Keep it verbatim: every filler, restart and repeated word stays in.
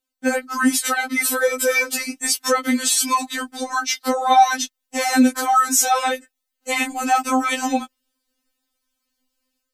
That grease trap you framed empty is prepping to smoke your porch, garage, and the car inside, and without the right home.